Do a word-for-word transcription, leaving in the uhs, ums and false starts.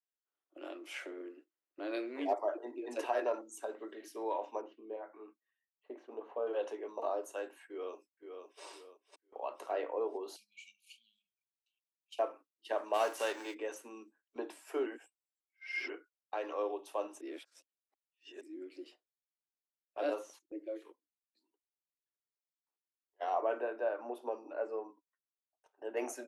Und dann schön. Und dann ja, aber in, in Thailand ist es halt wirklich so, auf manchen Märkten kriegst du eine vollwertige Mahlzeit für, für, für, für oh, drei Euro. Ich habe ich hab Mahlzeiten gegessen mit fünf. ein Euro zwanzig. Ich esse wirklich. Ja, das ist glaube ja, aber da, da muss man, also, da denkst du,